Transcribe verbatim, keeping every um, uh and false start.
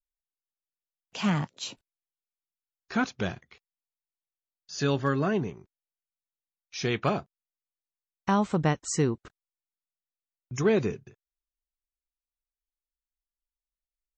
catch, cutback, silver lining, shape up, alphabet soup, dreaded.